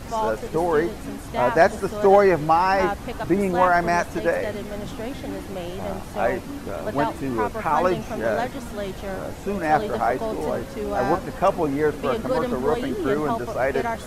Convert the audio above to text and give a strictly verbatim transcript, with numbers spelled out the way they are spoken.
uh, story. Uh, that's the story of my uh, being where I'm at today. That administration is made, and so uh, I uh, went to college from uh, the legislature, uh, soon after high school. I, to, uh, I worked a couple of years for a commercial roofing crew and decided